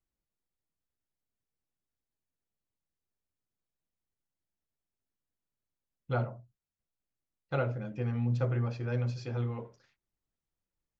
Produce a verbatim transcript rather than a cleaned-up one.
Claro, claro, al final tienen mucha privacidad y no sé si es algo